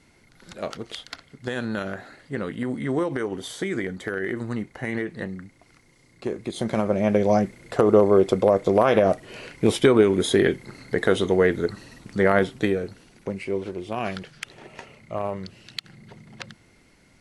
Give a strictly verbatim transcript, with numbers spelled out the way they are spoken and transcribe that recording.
uh, then uh, you know you you will be able to see the interior even when you paint it and get get some kind of an anti-light coat over it to block the light out. You'll still be able to see it because of the way the the eyes the uh, windshields are designed. Um,